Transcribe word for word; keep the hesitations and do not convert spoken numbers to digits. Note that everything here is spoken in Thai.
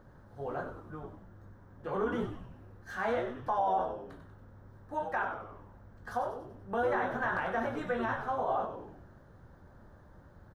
โหแล้วดูเดี๋ยวดูดิใครต่อพวกกับเขาเบอร์ใหญ่ขนาดไหนจะให้พี่ไปงัดเขาเหรอ